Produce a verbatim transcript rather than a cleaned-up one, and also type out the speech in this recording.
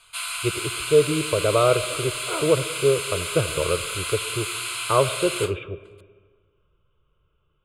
ییٚتہِ اقتصٲدی پیداوار صرف ژور ہتھ تہٕ پنژہ ڈالر فی کس چھُ اوسط رُشوک۔